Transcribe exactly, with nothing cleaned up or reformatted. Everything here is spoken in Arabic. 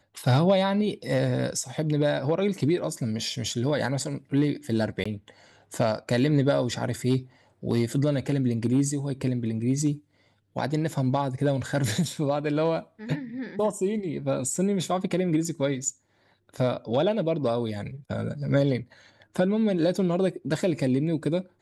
فهو يعني آآ صاحبني بقى هو راجل كبير أصلًا مش مش اللي هو يعني مثلًا قُل لي في الأربعين فكلّمني بقى ومش عارف إيه، وفضلنا نتكلّم بالإنجليزي وهو يتكلّم بالإنجليزي، وقاعدين نفهم بعض كده ونخربش في بعض اللي هو هو صيني، فالصيني مش هيعرف يتكلّم إنجليزي كويس، ف ولا أنا برضه أوي يعني ف ما علينا، فالمهم لقيته النهارده دخل يكلّمني وكده